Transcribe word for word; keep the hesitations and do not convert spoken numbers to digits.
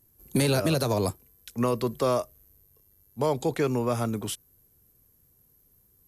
Millä, millä tavalla? No tota, mä oon kokenut vähän niinku